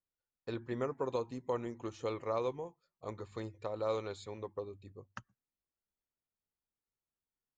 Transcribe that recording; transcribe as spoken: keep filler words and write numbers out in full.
El primer prototipo no incluyó el radomo, aunque fue instalado en el segundo prototipo.